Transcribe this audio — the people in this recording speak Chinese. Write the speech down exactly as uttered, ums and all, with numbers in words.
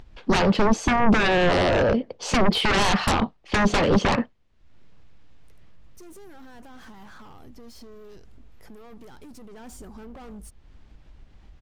养成新的兴趣爱好，分享一下。最近的话倒还好，就是可能我比较一直比较喜欢逛街，